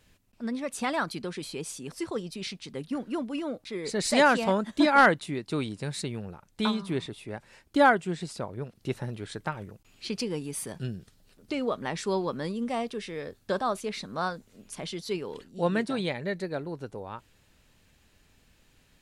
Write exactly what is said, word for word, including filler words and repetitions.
那你说前两句都是学习，最后一句是指的用，用不用是是实际上从第二句就已经是用了，第一句是学、哦，第二句是小用，第三句是大用，是这个意思。嗯，对于我们来说，我们应该就是得到些什么才是最有意义的？我们就沿着这个路子走啊。